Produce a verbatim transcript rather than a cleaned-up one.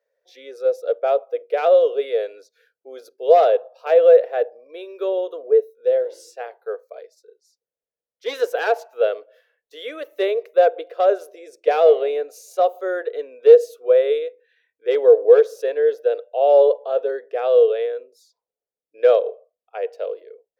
Jesus about the Galileans whose blood Pilate had mingled with their sacrifices. Jesus asked them, "Do you think that because these Galileans suffered in this way, they were worse sinners than all other Galileans? No, I tell you.